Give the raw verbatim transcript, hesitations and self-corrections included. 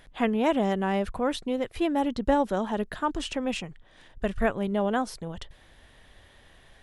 Henrietta and I, of course, knew that Fiametta de Belleville had accomplished her mission, but apparently no one else knew it.